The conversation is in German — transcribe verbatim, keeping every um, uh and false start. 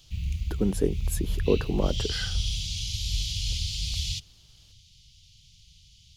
und senkt sich automatisch.